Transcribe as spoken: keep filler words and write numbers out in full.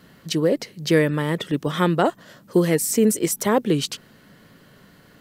Graduate Jeremiah Tulipohamba, who has since established